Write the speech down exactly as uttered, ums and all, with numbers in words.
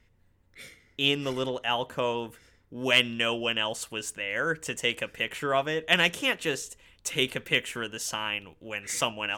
in the little alcove when no one else was there to take a picture of it. And I can't just take a picture of the sign when someone